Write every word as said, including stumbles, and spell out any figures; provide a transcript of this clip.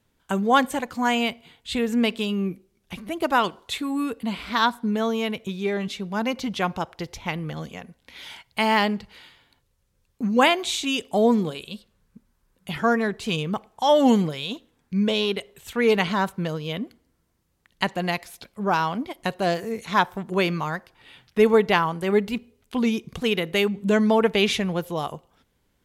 I once had a client, she was making, I think about two and a half million a year, and she wanted to jump up to ten million. And when she only, her and her team only made three and a half million at the next round, at the halfway mark, they were down. They were depleted. They, their motivation was low.